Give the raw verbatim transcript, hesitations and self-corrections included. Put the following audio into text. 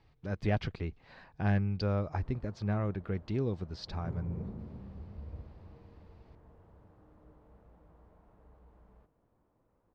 uh, theatrically, and uh, I think that's narrowed a great deal over this time. And